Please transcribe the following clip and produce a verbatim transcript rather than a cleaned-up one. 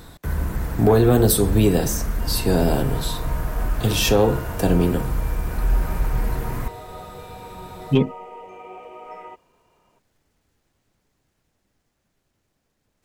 Vuelvan a sus vidas, ciudadanos. El show terminó. Bien.